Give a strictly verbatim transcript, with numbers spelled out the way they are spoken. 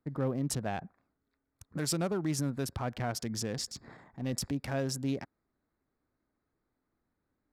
to grow into that. There's another reason that this podcast exists, and it's because the